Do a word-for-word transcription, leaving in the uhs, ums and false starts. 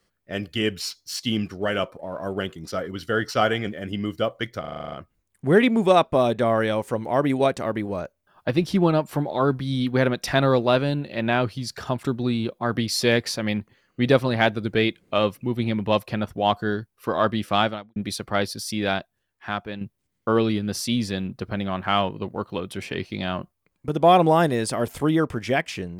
and Gibbs steamed right up our, our rankings. Uh, it was very exciting, and, and he moved up big time. Where did he move up, uh, Dario, from R B what to R B what? I think he went up from R B, we had him at ten or eleven, and now he's comfortably R B six. I mean, we definitely had the debate of moving him above Kenneth Walker for R B five, and I wouldn't be surprised to see that happen early in the season, depending on how the workloads are shaking out. But the bottom line is our three-year projections